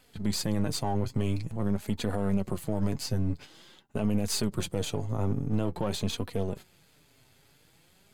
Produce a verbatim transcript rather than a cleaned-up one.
to be singing that song with me. We're going to feature her in the performance, and I mean, that's super special. Um, no question she'll kill it.